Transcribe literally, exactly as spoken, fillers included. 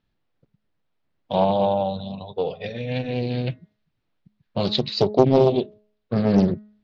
ああ、なるほど。へえ。まあ、ちょっとそこも、うん。